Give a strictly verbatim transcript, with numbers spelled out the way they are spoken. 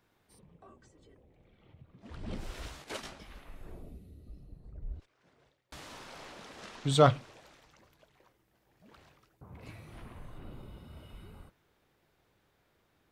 Oxygen. Güzel.